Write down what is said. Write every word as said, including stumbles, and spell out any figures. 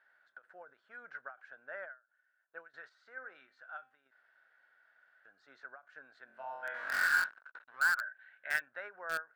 Before the huge eruption there, there was a series of these, these eruptions involving matter, and they were